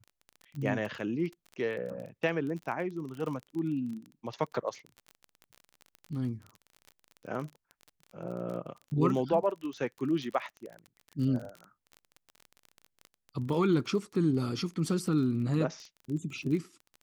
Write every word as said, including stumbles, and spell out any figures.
يعني هيخليك تعمل اللي انت عايزه من غير ما تقول ما تفكر اصلا. ايوه تمام. آه والموضوع برضو سيكولوجي بحت يعني. آه طب بقول لك، شفت ال... شفت مسلسل النهايه بس يوسف الشريف؟